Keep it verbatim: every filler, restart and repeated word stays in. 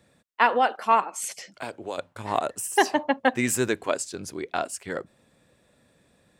At what cost? At what cost? These are the questions we ask here.